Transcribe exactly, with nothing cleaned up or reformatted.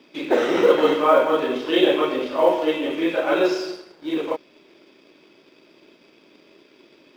Der Hintergrund war, er konnte nicht drehen, er konnte nicht auftreten, ihm fehlte alles, jede Form